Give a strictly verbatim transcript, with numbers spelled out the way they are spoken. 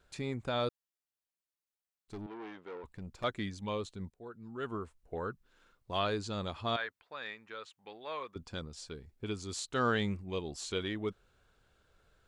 fifteen thousand to Louisville, Kentucky's most important river port, lies on a high plain just below the Tennessee. It is a stirring little city with